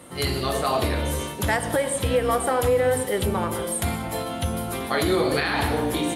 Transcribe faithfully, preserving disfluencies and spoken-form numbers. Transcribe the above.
in Los Alamitos? The best place to eat in Los Alamitos is Mama's. Are you a Mac or P C